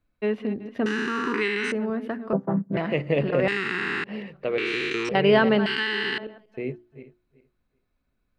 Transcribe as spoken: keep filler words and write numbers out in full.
Se, se me decimos esas cosas. Ya, lo voy a... Está bien. Claridad mental. Sí, sí.